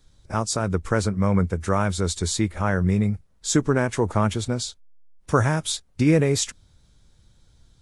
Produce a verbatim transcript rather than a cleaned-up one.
outside the present moment that drives us to seek higher meaning, supernatural consciousness? Perhaps, D N A st-